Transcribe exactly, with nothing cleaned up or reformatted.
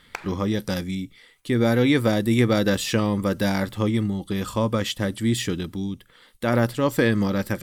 روحای قوی که برای وعده بعد از شام و دردهای موقع خوابش تجویز شده بود در اطراف عمارت